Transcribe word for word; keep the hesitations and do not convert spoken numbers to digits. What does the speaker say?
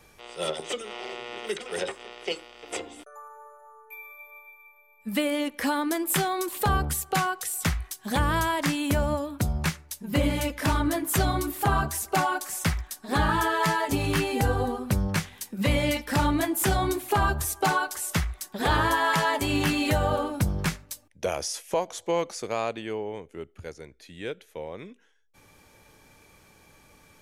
Willkommen zum Foxbox Radio. Willkommen zum Foxbox Radio. Willkommen zum Foxbox Radio. Das Foxbox Radio wird präsentiert von